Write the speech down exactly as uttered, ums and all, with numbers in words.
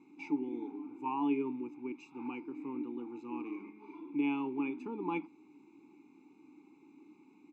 actual volume with which the microphone delivers audio. Now, when I turn the mic